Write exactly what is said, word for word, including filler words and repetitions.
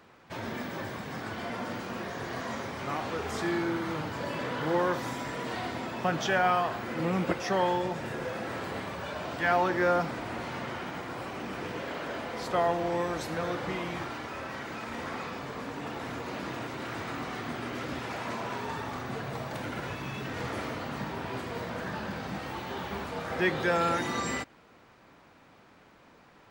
Gauntlet two, Dwarf, Punch Out, Moon Patrol, Galaga, Star Wars, Millipede, Dig Dug,